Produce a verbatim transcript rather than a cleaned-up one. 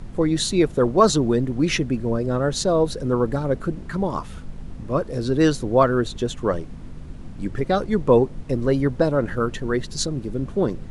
For you see, if there was a wind, we should be going on ourselves, and the regatta couldn't come off. But as it is, the water is just right. You pick out your boat and lay your bet on her to race to some given point.